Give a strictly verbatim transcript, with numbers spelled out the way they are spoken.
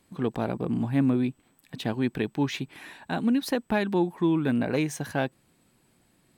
کلو لپاره به مهمه وي چې هغوی پرې پوه شي. منیب صاحب پیل به وکړو له نړۍ څخه.